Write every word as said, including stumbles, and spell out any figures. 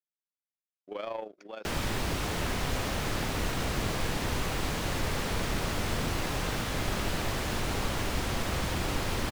well less.